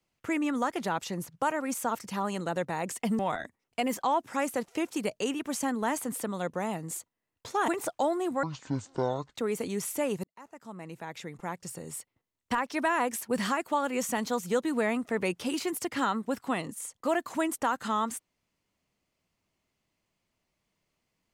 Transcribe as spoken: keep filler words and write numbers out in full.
premium luggage options, buttery soft Italian leather bags, and more. And is all priced at fifty to eighty percent less than similar brands. Plus, Quince only works with factories that use safe and ethical manufacturing practices. Pack your bags with high-quality essentials you'll be wearing for vacations to come with Quince. Go to quince dot com.